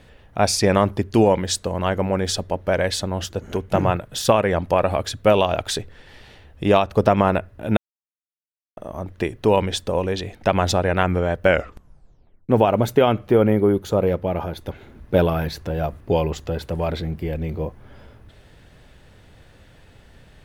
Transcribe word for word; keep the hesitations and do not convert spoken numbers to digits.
Ässien Antti Tuomisto on aika monissa papereissa nostettu tämän sarjan parhaaksi pelaajaksi. Jaatko tämän, Antti Tuomisto olisi tämän sarjan M V P? No varmasti Antti on niin kuin yksi sarja parhaista pelaajista ja puolustajista varsinkin. Ja niin kuin